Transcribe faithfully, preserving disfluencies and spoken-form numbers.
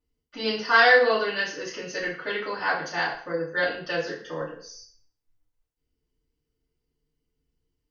The entire wilderness is considered critical habitat for the threatened desert tortoise.